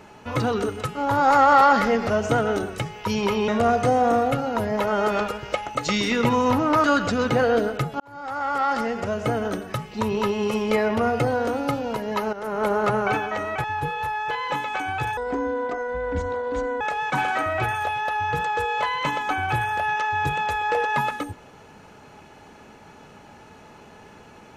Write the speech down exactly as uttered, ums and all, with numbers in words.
आहे गजल की मगाया जी मुझो झुरल आहे गजल की मगाया